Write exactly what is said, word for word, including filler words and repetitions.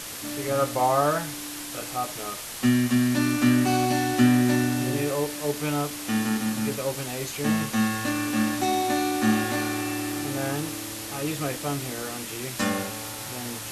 So you got a bar, that top note. Then you open up, you get the open A string. And then I use my thumb here on G.